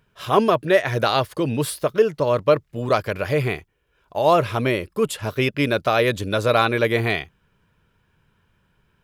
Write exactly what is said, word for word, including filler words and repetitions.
ہم اپنے اہداف کو مستقل طور پر پورا کر رہے ہیں اور ہمیں کچھ حقیقی نتائج نظر آنے لگے ہیں۔